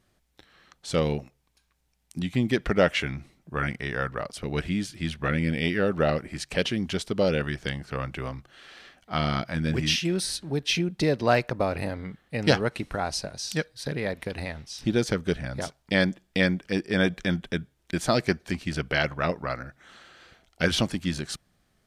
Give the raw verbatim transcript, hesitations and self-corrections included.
So you can get production running eight yard routes, but what he's he's running an eight yard route. He's catching just about everything thrown to him, uh, and then which you which you did like about him in yeah. the rookie process. Yep, you said he had good hands. He does have good hands, yep. and and and and, and, and it's not like I think he's a bad route runner. I just don't think he's. Exp-